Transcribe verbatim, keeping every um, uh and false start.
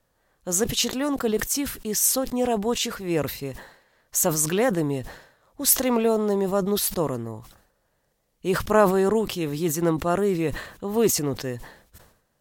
запечатлен коллектив из сотни рабочих верфи со взглядами, устремленными в одну сторону. Их правые руки в едином порыве вытянуты,